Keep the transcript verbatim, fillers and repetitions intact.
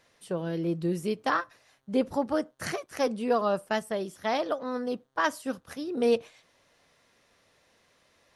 sur euh, les deux États, des propos très très durs euh, face à Israël. On n'est pas surpris, mais